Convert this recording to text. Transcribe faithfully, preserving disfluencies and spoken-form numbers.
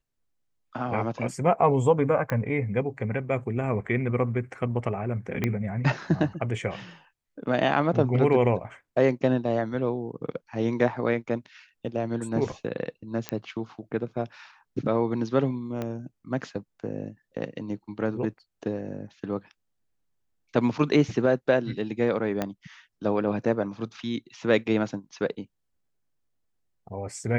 اه عامة. سباق ابو ظبي بقى كان ايه، جابوا الكاميرات بقى كلها وكأن براد بيت خد بطل العالم تقريبا، يعني ما حدش يعرف. ما- يعني عامة والجمهور براد بيت وراه. أيا كان اللي هيعمله هينجح، وأيا كان اللي هيعمله الناس، اسطوره. الناس هتشوفه وكده. ف... فهو بالنسبة لهم آه، مكسب، آه، آه، إن يكون براد بيت بالظبط. آه، في الوجه. طب المفروض إيه السباقات بقى اللي جاية قريب يعني؟ لو لو هتابع، المفروض في السباق الجاي مثلا سباق إيه؟ هو السباق